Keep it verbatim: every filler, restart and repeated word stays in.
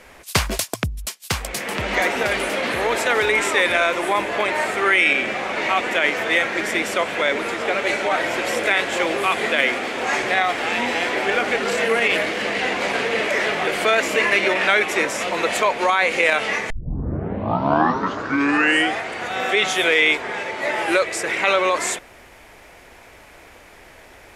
Okay, so we're also releasing uh, the one point three update for the N P C software, which is going to be quite a substantial update. Now, if we look at the screen, the first thing that you'll notice on the top right here visually looks a hell of a lot